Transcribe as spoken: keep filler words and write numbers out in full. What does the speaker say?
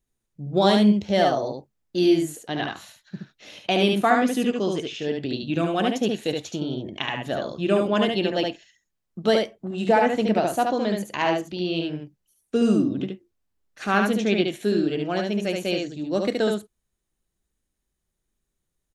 one pill is enough. And in pharmaceuticals, it should be. You don't want to take fifteen Advil. You don't want to, you know, like, but you got to think about supplements as being food, concentrated food. And one of the things I say is if you look at those